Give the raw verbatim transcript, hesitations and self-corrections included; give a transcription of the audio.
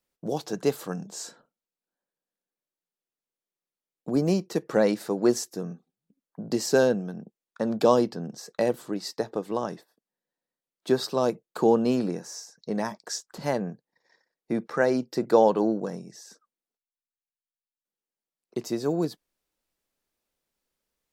What a difference. We need to pray for wisdom, discernment, and guidance every step of life, just like Cornelius in Acts ten, who prayed to God always. It is always